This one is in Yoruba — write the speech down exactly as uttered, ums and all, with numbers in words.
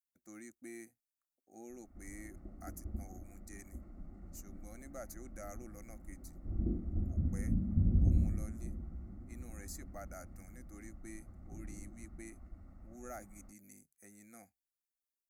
nítorí pé ó rò pé a ti tan òun jẹ ni. Ṣùgbọ́n nígbà tí ó dàárò lọ́nà kejì, kò pẹ́, ó mú lọlé. Inú rẹ̀ sì padà dùn nítorí pé ó rí i wípé wúrà gidi ni ẹyin náà.